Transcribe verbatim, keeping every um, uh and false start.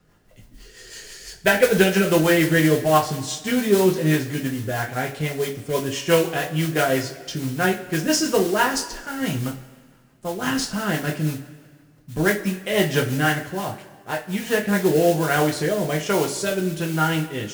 Back at the Dungeon of the Wave Radio Boston studios, and it is good to be back. And I can't wait to throw this show at you guys tonight, because this is the last time, the last time I can break the edge of nine o'clock. I, usually I kind of go over and I always say, oh, my show is seven to nine-ish.